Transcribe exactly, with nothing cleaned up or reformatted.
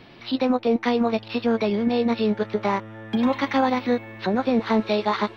市でも天海も歴史上で有名な人物だ。にもかかわらず、その前半生がはっ